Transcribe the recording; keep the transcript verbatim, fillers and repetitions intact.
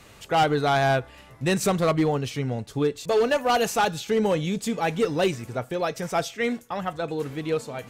subscribers I have. Then sometimes I'll be wanting to stream on Twitch. But whenever I decide to stream on YouTube, I get lazy because I feel like since I stream, I don't have to upload a video, so I